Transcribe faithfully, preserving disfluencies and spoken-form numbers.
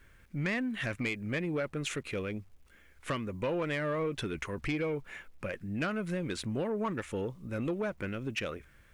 Men have made many weapons for killing, from the bow and arrow to the torpedo, but none of them is more wonderful than the weapon of the jellyfish.